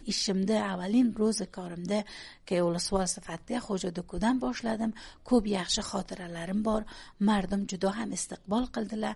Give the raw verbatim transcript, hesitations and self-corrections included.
ishimda avvalin ro'zikorimda ki ولسوال sifatida xo'jada ko'dan boshladim. Ko'p yaxshi xotiralarim bor. Mardim juda ham istiqbol qildilar.